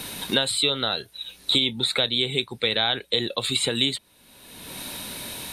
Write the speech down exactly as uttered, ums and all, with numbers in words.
nacional, que buscaría recuperar el oficialismo